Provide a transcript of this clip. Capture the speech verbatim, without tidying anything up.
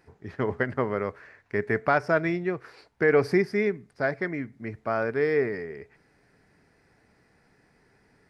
Y yo, bueno, pero ¿qué te pasa, niño? Pero sí, sí, sabes que mi- mis padres